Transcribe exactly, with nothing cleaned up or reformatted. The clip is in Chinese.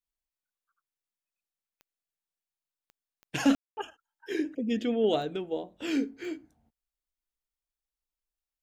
还可以这么玩的吗？